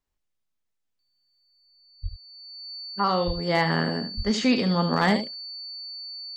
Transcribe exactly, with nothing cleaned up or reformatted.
Oh yeah, the shooting one, right?